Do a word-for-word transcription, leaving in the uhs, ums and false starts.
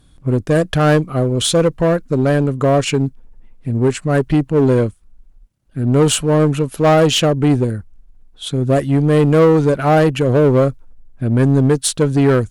But at that time I will set apart the land of Goshen, in which my people live, and no swarms of flies shall be there, so that you may know that I, Jehovah, am in the midst of the earth.